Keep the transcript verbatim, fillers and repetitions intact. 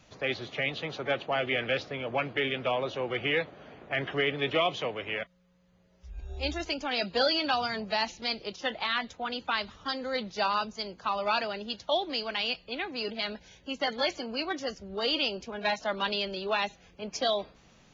States is changing, so that's why we are investing one billion dollars over here and creating the jobs over here. Interesting, Tony, a billion dollar investment. It should add twenty-five hundred jobs in Colorado. And he told me when I interviewed him, he said, listen, we were just waiting to invest our money in the U S until